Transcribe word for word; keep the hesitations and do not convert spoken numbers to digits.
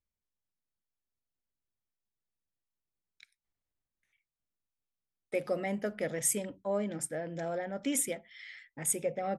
Te comento que recién hoy nos han dado la noticia, así que tengo